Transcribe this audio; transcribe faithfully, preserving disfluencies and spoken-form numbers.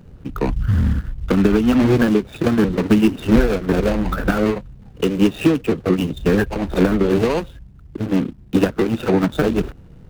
donde veníamos de una elección del dos mil diecinueve donde habíamos ganado en dieciocho provincias, estamos hablando de dos, y la provincia de Buenos Aires